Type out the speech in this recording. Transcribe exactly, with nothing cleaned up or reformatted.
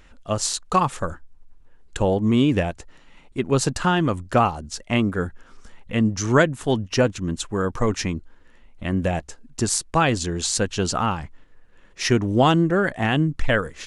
a scoffer, told me that it was a time of God's anger, and dreadful judgments were approaching, and that despisers such as I should wander and perish.